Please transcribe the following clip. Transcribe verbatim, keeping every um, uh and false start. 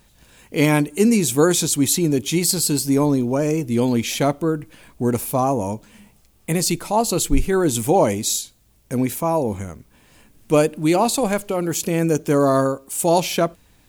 And in these verses, we've seen that Jesus is the only way, the only shepherd we're to follow. And as he calls us, we hear his voice and we follow him. But we also have to understand that there are false shepherds.